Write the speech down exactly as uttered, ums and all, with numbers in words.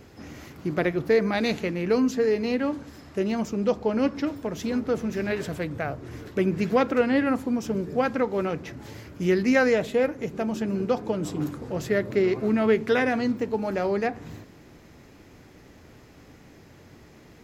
Y para que ustedes manejen, el once de enero teníamos un dos coma ocho por ciento de funcionarios afectados. veinticuatro de enero nos fuimos a un cuatro coma ocho por ciento. Y el día de ayer estamos en un dos coma cinco por ciento. O sea que uno ve claramente cómo la ola